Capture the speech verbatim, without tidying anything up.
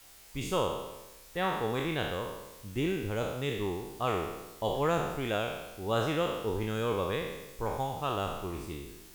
পিছত তেওঁ কমেডী নাটক দিল ধড়কনে দো আৰু অপৰাধ থ্ৰিলাৰ ৱাজিৰত অভিনয়ৰ বাবে প্ৰশংসা লাভ কৰিছিল।